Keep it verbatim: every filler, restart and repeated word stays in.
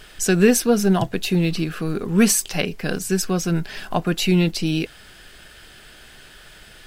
So this was an opportunity for risk takers. This was an opportunity